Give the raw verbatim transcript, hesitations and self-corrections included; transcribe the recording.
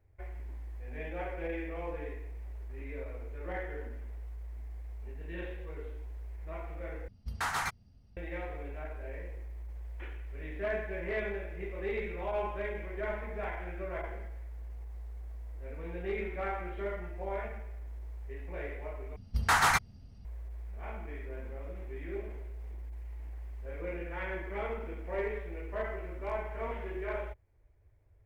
And then that day, you know, the, the, uh, the record, the disc was not so better than the other one that day. But he said to him that he believed that all things were just exactly as the record. That when the needle got to a certain point, it played what was on. I believe that, brother, do you? That when the time comes, the place and the purpose of God comes, it just